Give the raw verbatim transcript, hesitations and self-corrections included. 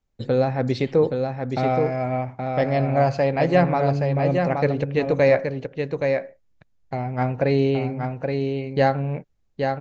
setelah habis itu setelah habis itu uh, pengen uh, ngerasain aja pengen ngerasain malam-malam aja terakhir hidupnya itu malam-malam kayak terakhir hidupnya itu kayak uh, ngangkring uh, ngangkring yang yang